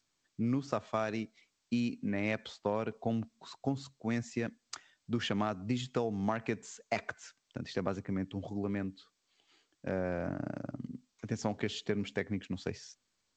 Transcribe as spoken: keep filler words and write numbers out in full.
no Safari e na App Store como consequência do chamado Digital Markets Act. Portanto, isto é basicamente um regulamento. Uh, atenção que estes termos técnicos, não sei se